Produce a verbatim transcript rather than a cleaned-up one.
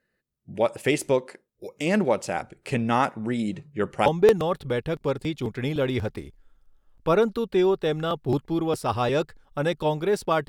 what Facebook and WhatsApp cannot read your private. Bombay north બેઠક પરથી ચૂંટણી લડી હતી, પરંતુ તેઓ તેમના ભૂતપૂર્વ સહાયક અને કોંગ્રેસ પાર્ટી